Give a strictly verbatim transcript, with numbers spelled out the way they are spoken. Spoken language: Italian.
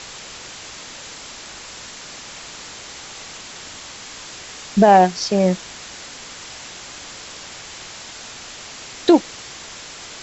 Beh, sì. Tu